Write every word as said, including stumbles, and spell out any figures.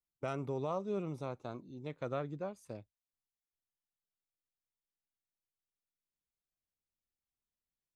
Ben dolu alıyorum zaten. Ne kadar giderse.